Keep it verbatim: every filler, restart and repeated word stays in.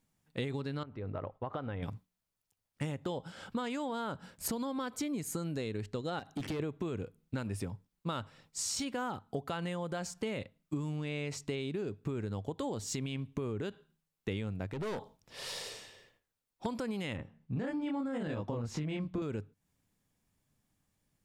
英語でなんて言うんだろう、わかんないよ。えーとまあ要はその町に住んでいる人が行けるプールなんですよ。まあ市がお金を出して運営しているプールのことを市民プールって言うんだけど、本当にね何にもないのよこの市民プール。